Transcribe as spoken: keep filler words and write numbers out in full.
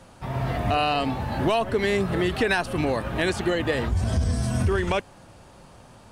Um, welcoming, I mean, you can't ask for more, and it's a great day. During much